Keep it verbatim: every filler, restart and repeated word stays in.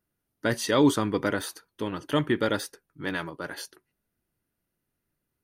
Pätsi ausamba pärast, Donald Trumpi pärast, Venemaa pärast.